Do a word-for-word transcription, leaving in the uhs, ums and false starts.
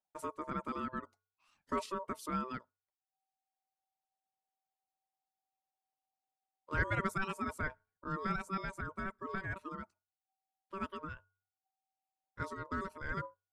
ستة ثلاثة ليبرد خش انت في سؤالك. يا عم انا بسأل اسئلة سهلة والله الاسئلة اللي سألتها كلها عارف اجابتها كده كده. عشان الدولة في العالم